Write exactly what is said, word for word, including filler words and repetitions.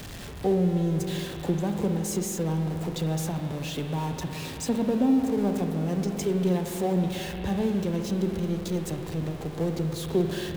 all means kubva kuna sisi vangu kuti vasambozvibata. Saka baba mukuru vakabva vanditengera foni pavainge vachindiperekedza kuenda kuboarding school.